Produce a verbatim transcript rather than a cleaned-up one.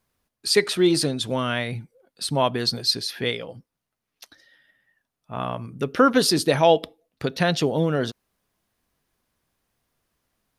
six reasons why small businesses fail. Um, the purpose is to help potential owners